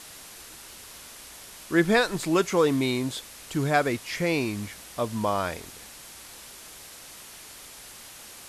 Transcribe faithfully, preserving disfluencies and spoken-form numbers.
Repentance literally means to have a change of mind.